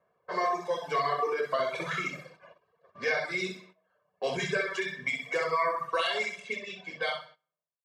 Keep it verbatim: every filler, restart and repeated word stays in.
আপোনালোকক জনাবলৈ পাই সুখী যে আজি অভিযান্ত্ৰিক বিজ্ঞানৰ প্ৰায়খিনি কিতাপ